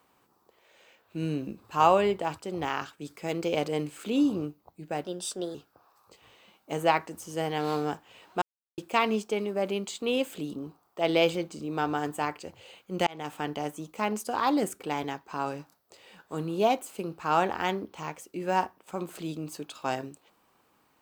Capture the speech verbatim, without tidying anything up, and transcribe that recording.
Hm, Paul dachte nach, wie könnte er denn fliegen über den Schnee? Er sagte zu seiner Mama, Mama, wie kann ich denn über den Schnee fliegen? Da lächelte die Mama und sagte, in deiner Fantasie kannst du alles, kleiner Paul. Und jetzt fing Paul an, tagsüber vom Fliegen zu träumen.